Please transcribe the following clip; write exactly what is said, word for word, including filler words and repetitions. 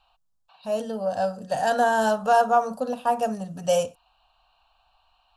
حلو أوي. لا انا بقى بعمل كل حاجة من البداية.